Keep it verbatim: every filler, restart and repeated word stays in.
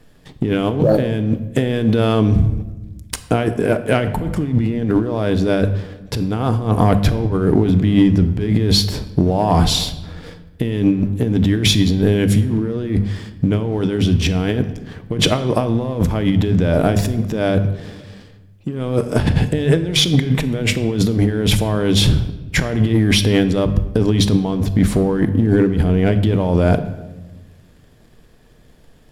You know, right. and and um, I I quickly began to realize that to not hunt October, it would be the biggest loss in in the deer season. And if you really know where there's a giant, which I, I love how you did that. I think that, you know, and, and there's some good conventional wisdom here as far as try to get your stands up at least a month before you're going to be hunting. I get all that.